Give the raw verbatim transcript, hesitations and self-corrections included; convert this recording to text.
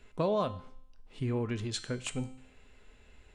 "Go on," he ordered his coachman.